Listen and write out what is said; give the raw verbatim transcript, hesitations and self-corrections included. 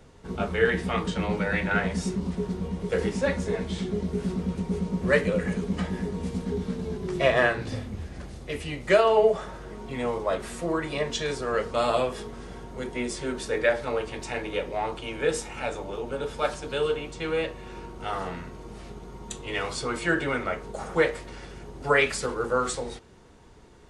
A very functional, very nice thirty-six inch regular hoop. And if you go, you know, like forty inches or above with these hoops, they definitely can tend to get wonky. This has a little bit of flexibility to it. Um, you know, so if you're doing like quick breaks or reversals,